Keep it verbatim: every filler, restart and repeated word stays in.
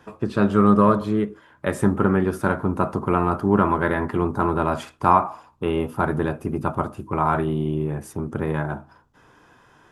che c'è al giorno d'oggi è sempre meglio stare a contatto con la natura, magari anche lontano dalla città e fare delle attività particolari è sempre,